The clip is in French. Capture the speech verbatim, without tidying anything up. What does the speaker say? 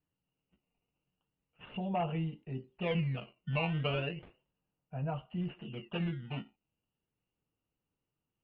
Son mari est Tom Mowbray, un artiste de comic book.